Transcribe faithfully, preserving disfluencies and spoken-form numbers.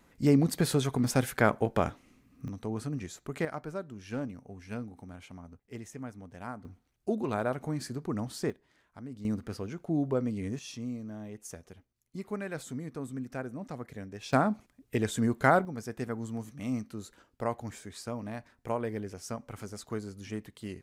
E aí muitas pessoas já começaram a ficar, opa, não tô gostando disso. Porque apesar do Jânio, ou Jango, como era chamado, ele ser mais moderado, o Goulart era conhecido por não ser. Amiguinho do pessoal de Cuba, amiguinho de China, etcétera. E quando ele assumiu, então os militares não estavam querendo deixar, ele assumiu o cargo, mas aí teve alguns movimentos pró-constituição, né, pró-legalização, para fazer as coisas do jeito que